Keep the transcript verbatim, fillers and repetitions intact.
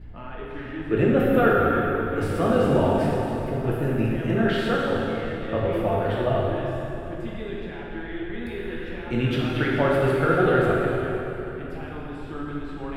But in the third, the Son is lost from within the inner circle of a Father's love. In each of the three parts of this parable, there's a